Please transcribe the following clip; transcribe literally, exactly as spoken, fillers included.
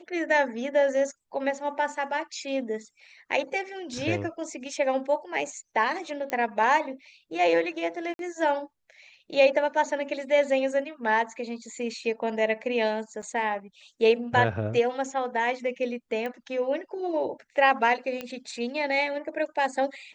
simples da vida, às vezes, começam a passar batidas. Aí teve um dia que Sim. eu consegui chegar um pouco mais tarde no trabalho, e aí eu liguei a televisão. E aí estava passando aqueles desenhos animados que a gente assistia quando era criança, sabe. E aí me Aham. bateu uma saudade daquele tempo que o único trabalho que a gente tinha, né, a única preocupação